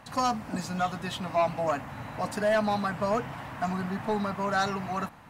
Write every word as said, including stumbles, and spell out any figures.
Club, and this is another edition of On Board. Well, today I'm on my boat and we're going to be pulling my boat out of the water.